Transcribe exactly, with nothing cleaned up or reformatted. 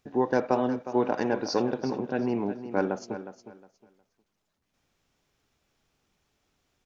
Die Brandenburger Bahn wurde einer besonderen Unternehmung überlassen.